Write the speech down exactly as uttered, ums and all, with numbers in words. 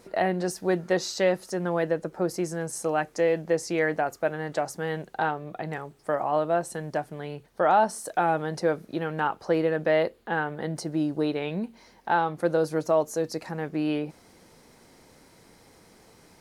And just with the shift in the way that the postseason is selected this year, that's been an adjustment, um, I know, for all of us and definitely for us, um, and to have, you know, not played in a bit um, and to be waiting um, for those results. So to kind of be